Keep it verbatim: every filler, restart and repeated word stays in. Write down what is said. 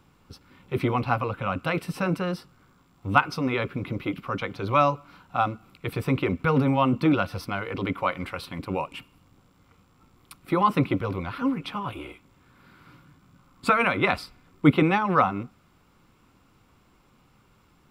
If you want to have a look at our data centers, that's on the Open Compute project as well. Um, if you're thinking of building one, do let us know. It'll be quite interesting to watch. If you are thinking of building one, how rich are you? So anyway, yes, we can now run